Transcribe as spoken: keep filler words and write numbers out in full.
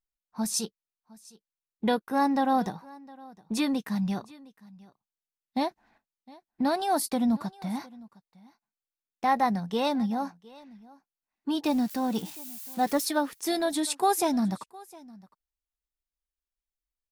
星、ロックアンドロード、準備完了。え？何をしてるのかって？ただのゲームよ。見ての通り、私は普通の女子高生なんだから。